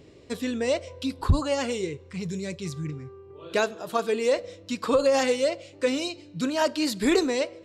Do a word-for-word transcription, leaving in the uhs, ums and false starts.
Film में कि खो गया है ये कहीं दुनिया की इस भीड़ में। क्या अफवाह फैली है कि खो गया है ये कहीं दुनिया की इस भीड़ में।